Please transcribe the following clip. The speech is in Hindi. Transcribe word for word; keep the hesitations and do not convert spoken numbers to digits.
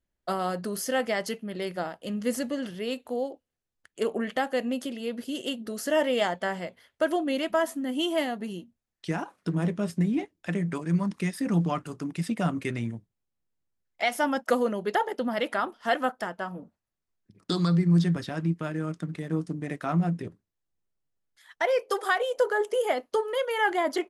अ, दूसरा गैजेट मिलेगा। इनविजिबल रे को उल्टा करने के लिए भी एक दूसरा रे आता है, पर वो मेरे पास नहीं है अभी। क्या तुम्हारे पास नहीं है? अरे डोरेमोन, कैसे रोबोट हो तुम? किसी काम के नहीं हो। ऐसा मत कहो नोबिता, मैं तुम्हारे काम हर वक्त आता हूँ। तुम अभी मुझे बचा नहीं पा रहे हो और तुम कह रहे हो तुम मेरे काम आते हो। अरे तुम्हारी ही तो गलती है, तुमने मेरा गैजेट